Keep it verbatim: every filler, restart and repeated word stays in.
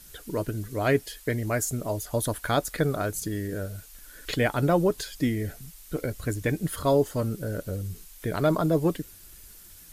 Robin Wright werden die meisten aus House of Cards kennen, als die äh, Claire Underwood, die äh, Präsidentenfrau von äh, äh, den anderen Underwood.